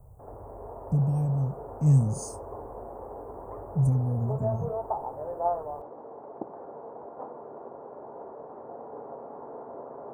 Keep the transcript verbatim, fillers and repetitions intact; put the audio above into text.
The Bible is the Word of God.